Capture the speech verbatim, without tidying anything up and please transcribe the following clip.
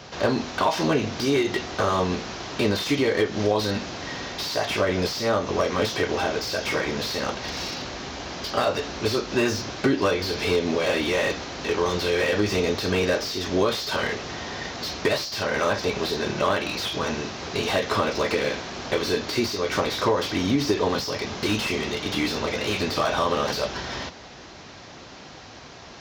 And often when he did, um, in the studio, it wasn't saturating the sound the way most people have it saturating the sound. Uh, there's, there's bootlegs of him where, yeah, it runs over everything, and to me that's his worst tone. His best tone, I think, was in the nineties when he had kind of like a, it was a T C Electronics chorus, but he used it almost like a D-tune that you'd use on like an Eventide harmonizer.